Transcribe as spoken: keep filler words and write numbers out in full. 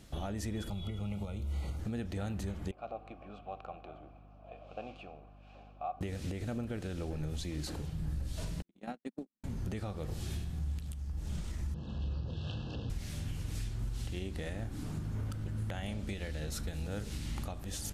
आधी series complete होने को आई तो मैं जब ध्यान देखा तो आपके व्यूज़ बहुत कम थे उस वीडियो, पता नहीं क्यों आप देख देखना बंद कर दिया लोगों ने उस सीरीज़ को। यार देखो देखा करो, ठीक है टाइम पीरियड है इसके अंदर, काफ़ी